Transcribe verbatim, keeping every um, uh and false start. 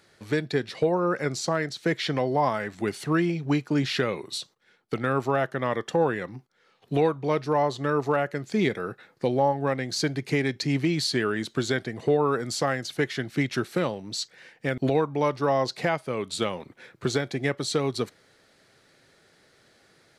Vintage horror and science fiction alive with three weekly shows: The Nerve-Rackin' Auditorium, Lord Blood-Draw's Nerve-Rackin' Theater, the long-running syndicated T V series presenting horror and science fiction feature films, and Lord Blood-Draw's Cathode Zone, presenting episodes of